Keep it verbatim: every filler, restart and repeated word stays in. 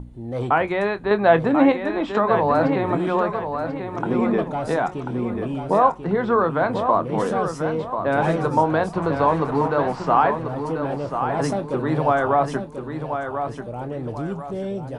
नहीं I get it. Didn't I didn't he didn't he struggle the last game? I feel like the last game. I feel like yeah. Well, here's a revenge spot for you. And I think the momentum is on the Blue Devils side. I think the reason why I rostered the reason why I rostered